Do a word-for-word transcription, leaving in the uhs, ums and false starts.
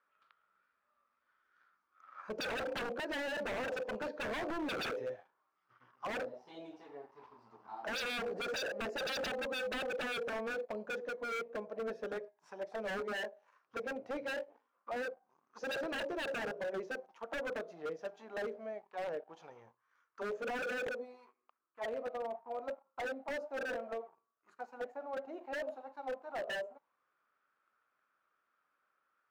तो पंकज है बाहर से, पंकज कहाँ घूमने गए थे? और नीचे गए थे कुछ दुकान। जैसे वैसे बात आप लोग को एक बात बता देता हूँ, पंकज का कोई एक कंपनी में सिलेक्ट सिलेक्शन हो गया है, लेकिन ठीक है, और सिलेक्शन होते रहता है, ये सब छोटा मोटा चीज है, ये सब चीज लाइफ में क्या है, कुछ नहीं है। तो फिलहाल अभी क्या ही बताऊँ आपको, मतलब टाइम पास कर रहे हैं हम लोग, इसका सिलेक्शन हुआ ठीक है, सिलेक्शन होते रहता है।